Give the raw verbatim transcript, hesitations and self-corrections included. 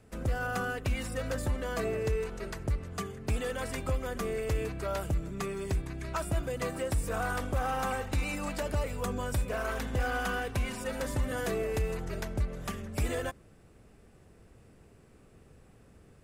Ya dise mesuna eke, ine nasikonga neka ine. Asembeneze somebody ujagai wa mastana. Dise mesuna eke, ine na